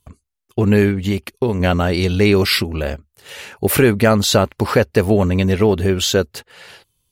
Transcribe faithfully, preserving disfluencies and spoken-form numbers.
Och nu gick ungarna i Leoschule och frugan satt på sjätte våningen i rådhuset